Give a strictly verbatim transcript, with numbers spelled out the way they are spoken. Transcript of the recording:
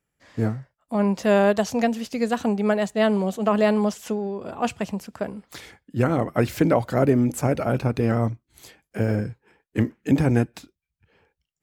Ja. Und äh, das sind ganz wichtige Sachen, die man erst lernen muss und auch lernen muss, zu äh, aussprechen zu können. Ja, ich finde auch gerade im Zeitalter der äh, im Internet